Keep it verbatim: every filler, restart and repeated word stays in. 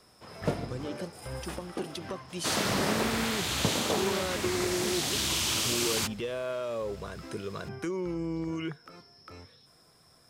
Banyak ikan cupang terjebak di sini. Waduh. Wadidaw, mantul mantul.